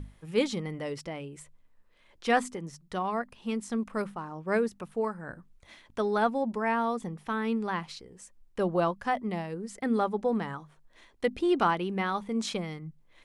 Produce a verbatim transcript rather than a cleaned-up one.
vision in those days. Justin's dark, handsome profile rose before her, the level brows and fine lashes, the well-cut nose and lovable mouth, the Peabody mouth and chin,